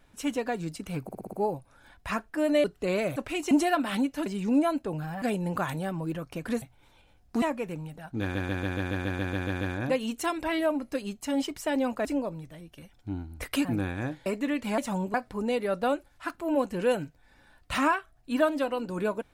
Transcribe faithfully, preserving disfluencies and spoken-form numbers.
체제가 유지되고 박근혜 때 폐지 문제가 많이 터지 육 년 동안 있는 거 아니야 뭐 이렇게 그래서 무시하게 됩니다. 네. 그러니까 이천팔 년부터 이천십사 년까지인 겁니다. 이게. 음. 특히 네. 애들을 대학 정각 보내려던 학부모들은 다 이런저런 노력을